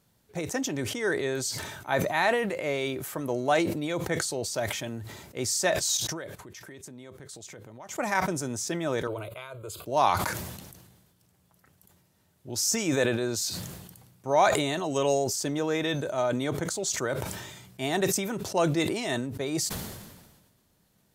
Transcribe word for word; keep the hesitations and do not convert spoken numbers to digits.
Pay attention to here is I've added a, from the light NeoPixel section, a set strip, which creates a NeoPixel strip. And watch what happens in the simulator when I add this block. We'll see that it is brought in a little simulated uh, NeoPixel strip, and it's even plugged it in based